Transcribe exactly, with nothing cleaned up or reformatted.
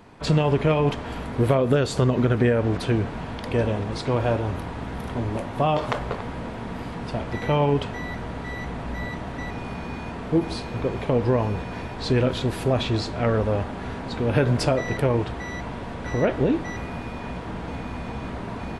To know the code. Without this, they're not going to be able to get in. Let's go ahead and unlock that. Type the code. Oops, I've got the code wrong. See, it actually flashes error there. Let's go ahead and type the code correctly.